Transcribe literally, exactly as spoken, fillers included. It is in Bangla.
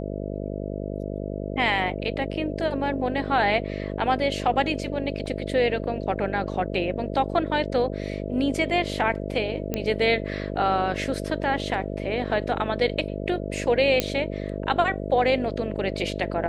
হ্যাঁ, এটা কিন্তু আমার মনে হয় আমাদের সবারই জীবনে কিছু কিছু এরকম ঘটনা ঘটে, এবং তখন হয়তো নিজেদের স্বার্থে, নিজেদের আহ, সুস্থতার স্বার্থে হয়তো আমাদের একটু সরে এসে আবার পরে নতুন করে চেষ্টা করা